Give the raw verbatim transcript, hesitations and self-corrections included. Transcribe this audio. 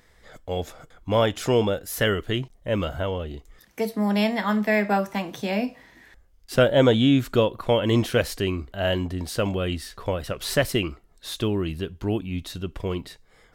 of My Trauma Therapy. Emma, how are you? Good morning. I'm very well, thank you. So, Emma, you've got quite an interesting and in some ways quite upsetting story that brought you to the point